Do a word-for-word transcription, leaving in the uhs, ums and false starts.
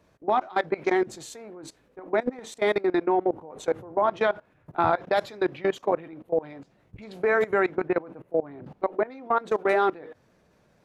what I began to see was that when they're standing in the normal court, so for Roger, uh, that's in the juice court hitting forehands. He's very, very good there with the forehand. But when he runs around it,